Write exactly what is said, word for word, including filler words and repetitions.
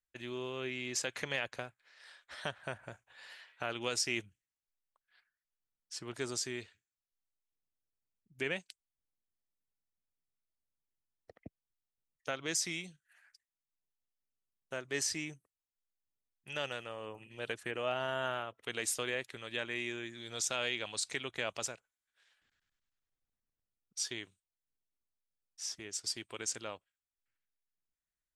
ayudo y sáqueme de acá. Algo así. Sí, porque eso sí. Dime, tal vez sí, tal vez sí. No, no, no, me refiero a pues la historia de que uno ya ha leído y uno sabe, digamos, qué es lo que va a pasar. Sí, sí, eso sí, por ese lado.